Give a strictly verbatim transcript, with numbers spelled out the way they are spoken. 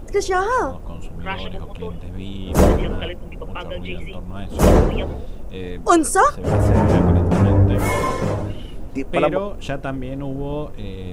Kasi ha? Crash ng motor. Ilang galit ng ipapagal, J C. ¿Onza? Pero ya también hubo eh,